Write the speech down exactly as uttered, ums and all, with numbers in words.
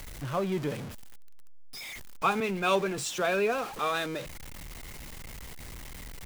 How are you doing? I'm in Melbourne, Australia. I'm